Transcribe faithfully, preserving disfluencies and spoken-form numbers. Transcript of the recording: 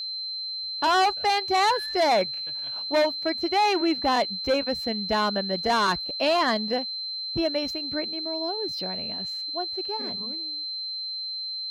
Oh, fantastic. Well, for today, we've got Davison Dom and the Doc, and the amazing Brittany Merlot is joining us once again. Good morning.